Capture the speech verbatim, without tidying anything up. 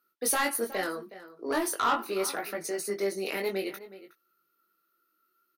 Besides the film, less obvious references to Disney animated